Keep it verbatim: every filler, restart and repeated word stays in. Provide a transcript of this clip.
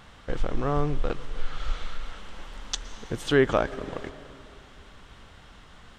if I'm wrong, but it's three o'clock in the morning.